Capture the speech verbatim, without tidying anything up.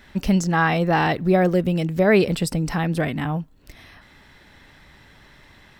can deny that we are living in very interesting times right now.